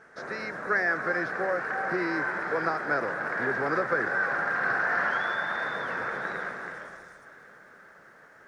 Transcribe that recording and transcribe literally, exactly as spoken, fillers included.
Steve Graham finished fourth. He will not medal. He was one of the favorites.